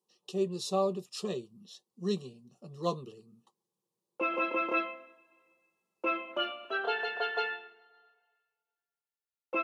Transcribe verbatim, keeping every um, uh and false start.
came the sound of trains, ringing and rumbling.